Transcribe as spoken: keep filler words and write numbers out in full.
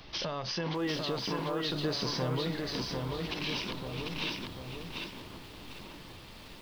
Uh, assembly is just uh, reverse of disassembly. disassembly.